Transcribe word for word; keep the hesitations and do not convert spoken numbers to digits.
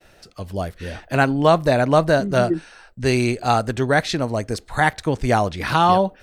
of life. Yeah. And I love that. I love that the the uh, the direction of like this practical theology. How